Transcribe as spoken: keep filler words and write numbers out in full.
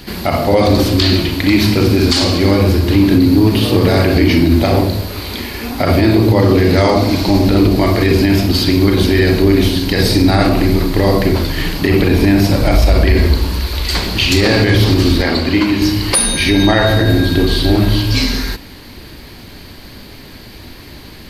Após o nascimento de Cristo, às dezenove horas e trinta minutos, horário regimental, havendo quórum legal e contando com a presença dos senhores vereadores que assinaram o livro próprio de presença, a saber, Jefferson José Rodrigues, Gilmar Fernandes dos Santos,